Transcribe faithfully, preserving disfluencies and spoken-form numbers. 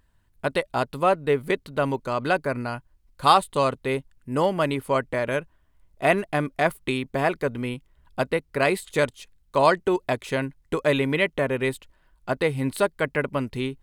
ਅਤੇ ਅੱਤਵਾਦ ਦੇ ਵਿੱਤ ਦਾ ਮੁਕਾਬਲਾ ਕਰਨਾ, ਖ਼ਾਸ ਤੌਰ ਤੇ no money for terror N M F T ਪਹਿਲਕਦਮੀ ਅਤੇ Christchurch call to action to eliminate terrorist ਅਤੇ ਹਿੰਸਕ ਕੱਟੜਪੰਥੀ